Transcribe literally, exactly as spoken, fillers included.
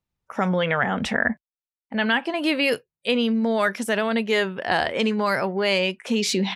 crumbling around her. And I'm not going to give you any more because I don't want to give uh, any more away in case you